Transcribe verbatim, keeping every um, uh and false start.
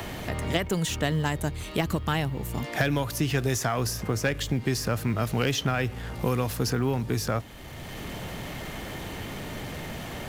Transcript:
Der Rettungsstellenleiter Jakob Meyerhofer. Hell macht sicher das aus, von Sechsten bis auf dem, auf dem Restnei oder von Salurn bis auf